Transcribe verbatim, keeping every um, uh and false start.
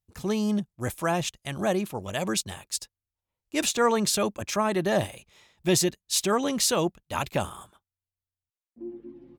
clean, refreshed, and ready for whatever's next. Give Sterling Soap a try today. Visit sterling soap dot com.